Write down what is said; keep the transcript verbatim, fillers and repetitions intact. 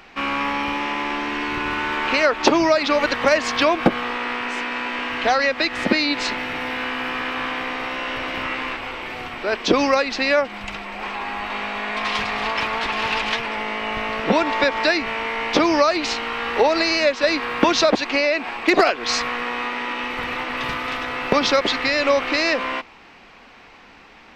Here, two right over the crest, jump. Carrying big speed. The two right here. one fifty, two right, only eighty, push ups again, keep it at us. Push ups again, okay.